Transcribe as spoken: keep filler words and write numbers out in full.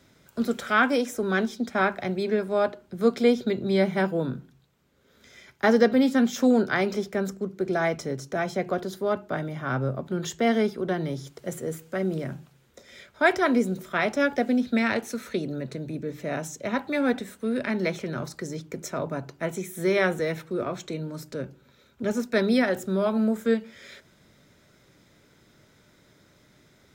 Und so trage ich so manchen Tag ein Bibelwort wirklich mit mir herum. Also da bin ich dann schon eigentlich ganz gut begleitet, da ich ja Gottes Wort bei mir habe, ob nun sperrig oder nicht, es ist bei mir. Heute an diesem Freitag, da bin ich mehr als zufrieden mit dem Bibelvers. Er hat mir heute früh ein Lächeln aufs Gesicht gezaubert, als ich sehr, sehr früh aufstehen musste. Und das ist bei mir als Morgenmuffel